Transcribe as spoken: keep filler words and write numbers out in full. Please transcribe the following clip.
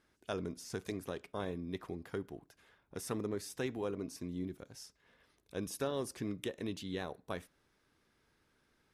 elements, so things like iron, nickel and cobalt, are some of the most stable elements in the universe. And stars can get energy out by